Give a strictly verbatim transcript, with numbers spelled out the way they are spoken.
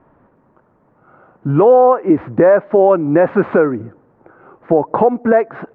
Law is therefore necessary for complex